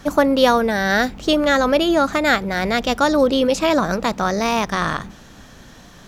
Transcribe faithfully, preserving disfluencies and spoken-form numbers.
มีคนเดียวนะทีมงานเราไม่ได้เยอะขนาดนั้นนะแกก็รู้ดีไม่ใช่หรอตั้งแต่ตอนแรกอ่ะ